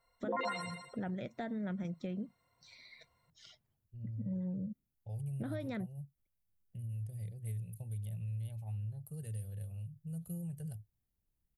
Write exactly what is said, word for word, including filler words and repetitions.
văn phòng, làm lễ tân, làm hành chính. Ừ. Ừ. Ủa nhưng Nó mà hơi tôi nhàm. cũng ừ, tôi hiểu thì công việc nhà văn phòng nó cứ đều đều đều nó cứ mang tính là